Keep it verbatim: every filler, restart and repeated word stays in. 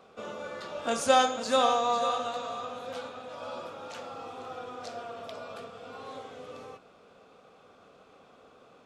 Hasan Can